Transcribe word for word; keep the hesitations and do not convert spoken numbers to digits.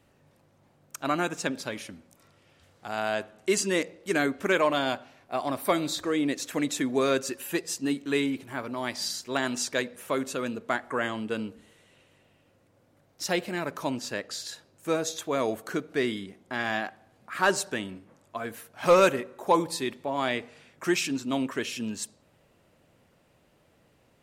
And I know the temptation. Uh, isn't it, you know, put it on a uh, on a phone screen, it's twenty-two words, it fits neatly, you can have a nice landscape photo in the background, and taken out of context, verse twelve could be, uh, has been, I've heard it quoted by Christians and non-Christians,